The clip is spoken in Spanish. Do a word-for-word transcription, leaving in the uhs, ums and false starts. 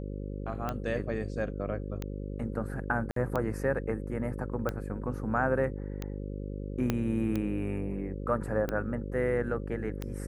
Ajá, antes de fallecer, correcto. Entonces, antes de fallecer, él tiene esta conversación con su madre y, cónchale, realmente lo que le dice